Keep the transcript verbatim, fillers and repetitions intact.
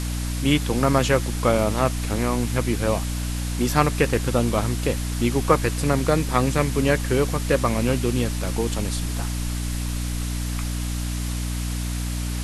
미 동남아시아 국가연합 경영협의회와 미 산업계 대표단과 함께 미국과 베트남 간 방산 분야 교역 확대 방안을 논의했다고 전했습니다.